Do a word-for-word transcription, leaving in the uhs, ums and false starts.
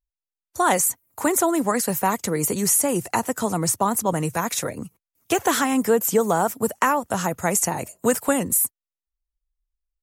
Plus, Quince only works with factories that use safe, ethical, and responsible manufacturing. Get the high-end goods you'll love without the high price tag with Quince.